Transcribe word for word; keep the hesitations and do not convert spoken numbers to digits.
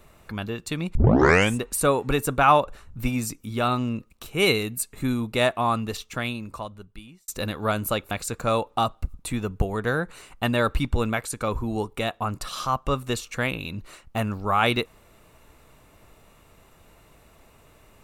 recommended it to me. And so, but it's about these young kids who get on this train called the Beast, and it runs like Mexico up to the border. And there are people in Mexico who will get on top of this train and ride it